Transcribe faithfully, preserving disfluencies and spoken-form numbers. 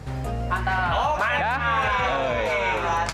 Mantap. Mantap.